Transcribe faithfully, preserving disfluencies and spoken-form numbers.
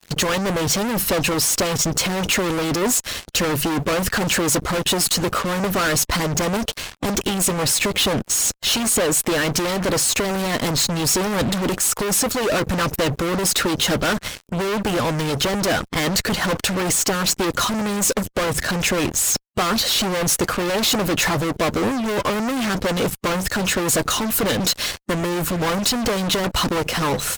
joined the meeting of federal, state and territory leaders to review both countries' approaches to the coronavirus pandemic and easing restrictions. She says the idea that Australia and New Zealand would exclusively open up their borders to each other will be on the agenda and could help to restart the economies of both countries. But she wants the creation of a travel bubble will only happen if both countries are confident the move won't endanger public health.